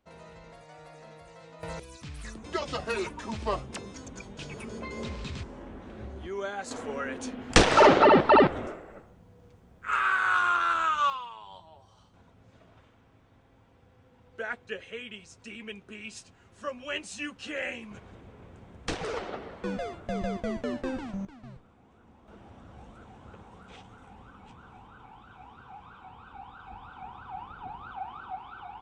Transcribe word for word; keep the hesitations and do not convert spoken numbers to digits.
Go to hell, Cooper! You asked for it. Ow! Back to Hades, demon beast, from whence you came!